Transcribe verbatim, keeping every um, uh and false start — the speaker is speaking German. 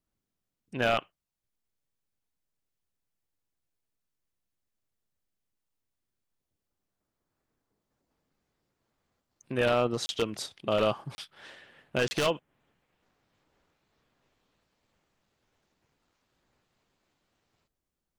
Ja, ja, das stimmt, leider. Ja, ich glaube,